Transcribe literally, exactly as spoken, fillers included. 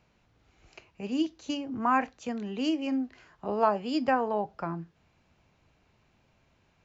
Рики Мартин Living La Vida Loca.